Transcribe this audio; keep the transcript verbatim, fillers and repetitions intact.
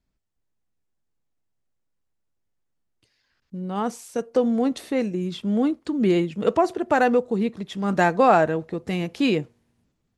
Nossa, estou muito feliz, muito mesmo. Eu posso preparar meu currículo e te mandar agora, o que eu tenho aqui?